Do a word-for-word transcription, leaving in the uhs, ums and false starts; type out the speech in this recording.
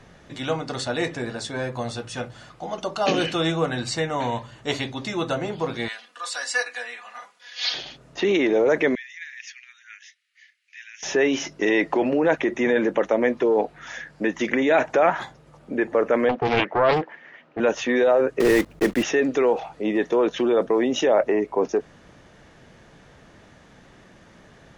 kilómetros al este de la ciudad de Concepción. ¿Cómo ha tocado esto, digo, en el seno ejecutivo también? Porque roza de cerca, digo, ¿no? Sí, la verdad que Medina es una de las, de las seis eh, comunas que tiene el departamento de Chicligasta, departamento en el cual la ciudad eh, epicentro y de todo el sur de la provincia es Concepción.